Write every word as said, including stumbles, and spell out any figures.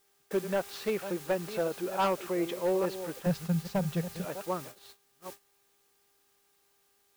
could not safely venture to outrage all his Protestant subjects at once.